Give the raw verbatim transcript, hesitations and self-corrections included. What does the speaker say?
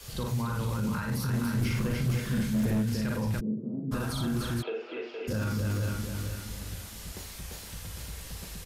doch mal noch im Einzelnen sprechen, denn es gab auch dazu,